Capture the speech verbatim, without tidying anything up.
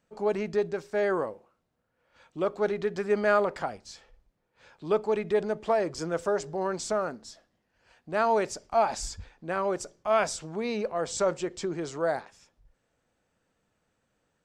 Look what he did to Pharaoh. Look what he did to the Amalekites. Look what he did in the plagues and the firstborn sons. Now it's us. Now it's us. We are subject to his wrath.